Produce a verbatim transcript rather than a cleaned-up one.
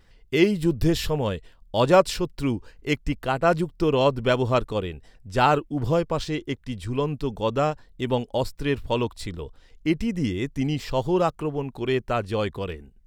এই যুদ্ধের সময় অজাতশত্রু একটি কাঁটাযুক্ত রথ ব্যবহার করেন, যার উভয় পাশে একটি ঝুলন্ত গদা এবং অস্ত্রের ফলক ছিল। এটি দিয়ে তিনি শহর আক্রমণ করে তা জয় করেন।